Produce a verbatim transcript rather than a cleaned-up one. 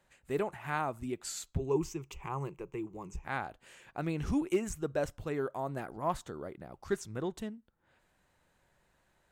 They don't have the explosive talent that they once had. I mean, who is the best player on that roster right now? Chris Middleton?